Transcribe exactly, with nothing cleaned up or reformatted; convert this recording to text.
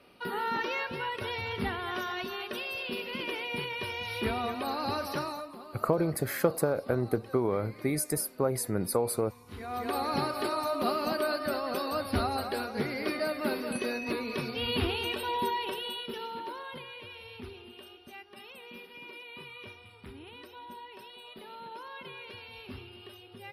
According to Schutter and de Boer, these displacements also